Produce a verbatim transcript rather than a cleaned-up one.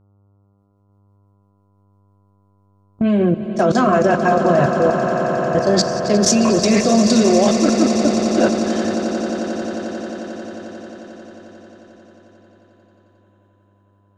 嗯，早上还在开会啊，还真是真辛苦，今天中午是我。